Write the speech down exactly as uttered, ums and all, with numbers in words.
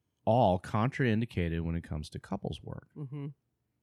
all contraindicated when it comes to couples work. Mm-hmm.